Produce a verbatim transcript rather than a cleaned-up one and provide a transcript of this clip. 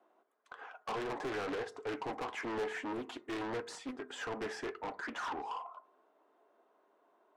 Orientée vers l'est, elle comporte une nef unique et une abside surbaissée en cul-de-four.